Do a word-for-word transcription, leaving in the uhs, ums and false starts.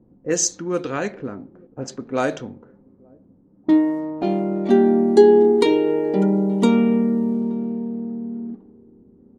Es-Dur-Dreiklang als Begleitung.